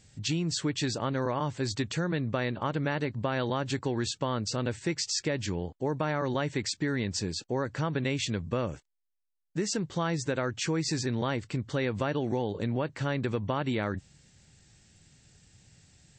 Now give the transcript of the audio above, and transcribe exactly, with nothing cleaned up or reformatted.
gene switches on or off is determined by an automatic biological response on a fixed schedule, or by our life experiences, or a combination of both. This implies that our choices in life can play a vital role in what kind of a body our